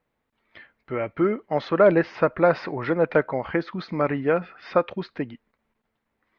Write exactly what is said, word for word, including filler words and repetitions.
Peu à peu, Ansola laisse sa place au jeune attaquant Jesús María Satrústegui.